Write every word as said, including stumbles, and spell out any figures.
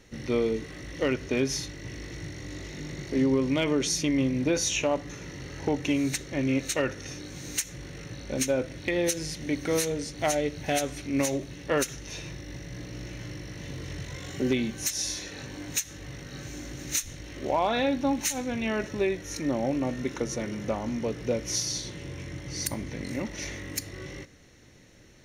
the earth is. You will never see me in this shop hooking any earth. And that is because I have no earth leads. Why I don't have any earth leads? No, not because I'm dumb, but that's something new.